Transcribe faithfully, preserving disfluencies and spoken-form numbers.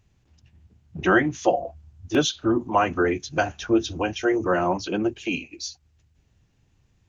During fall, this group migrates back to its wintering grounds in the Keys.